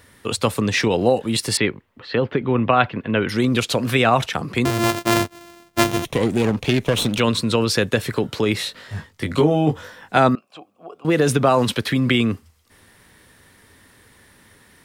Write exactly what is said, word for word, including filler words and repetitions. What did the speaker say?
sort of stuff on the show a lot. We used to say Celtic going back, and, and now it's Rangers turning V R champion. Got out there on paper. St Johnstone's obviously a difficult place yeah. to go. Um, so where is the balance between being